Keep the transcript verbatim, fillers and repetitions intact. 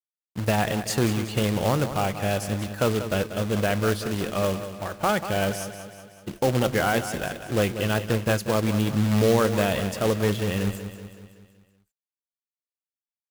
that until you came on the podcast, and because of that, of the diversity of our podcast, it opened up your eyes to that. Like, and I think that's why we need more of that in television and in